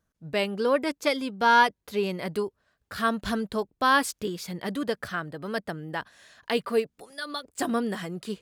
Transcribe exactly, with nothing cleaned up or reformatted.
ꯕꯦꯡꯒꯂꯣꯔꯗ ꯆꯠꯂꯤꯕ ꯇ꯭ꯔꯦꯟ ꯑꯗꯨ ꯈꯥꯝꯐꯝ ꯊꯣꯛꯄ ꯁ꯭ꯇꯦꯁꯟ ꯑꯗꯨꯗ ꯈꯥꯝꯗꯕ ꯃꯇꯝꯗ ꯑꯩꯈꯣꯏ ꯄꯨꯝꯅꯃꯛ ꯆꯃꯝꯅꯍꯟꯈꯤ ꯫